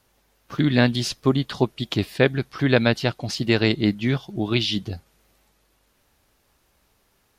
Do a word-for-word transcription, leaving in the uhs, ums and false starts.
Plus l'indice polytropique est faible, plus la matière considérée est dure ou rigide.